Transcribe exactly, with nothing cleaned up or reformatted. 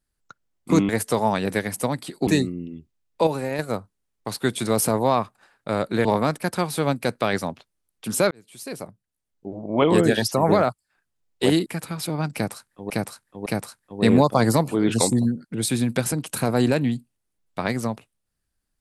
Côté Hmm, restaurants, il y a des restaurants qui ont des hmm, horaires, parce que tu dois savoir, euh, les vingt-quatre heures sur vingt-quatre, par exemple. Tu le savais, tu sais ça. ouais, Il y a des ouais, je sais restaurants, bien. voilà. Ouais, Et quatre heures sur vingt-quatre, ouais, quatre, ouais, quatre. Et ouais, moi, par attends. exemple, Oui, oui, je je suis, comprends. je suis une personne qui travaille la nuit, par exemple.